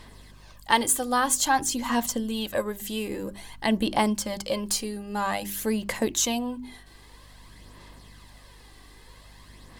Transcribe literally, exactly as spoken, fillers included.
And it's the last chance you have to leave a review and be entered into my free coaching.